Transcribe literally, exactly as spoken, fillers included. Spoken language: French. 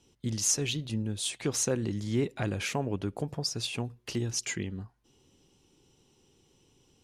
Il s'agit d'une succursale liée à la chambre de compensation Clearstream.